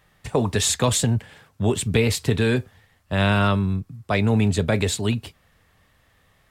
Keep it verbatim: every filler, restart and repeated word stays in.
all discussing what's best to do. Um, by no means the biggest league.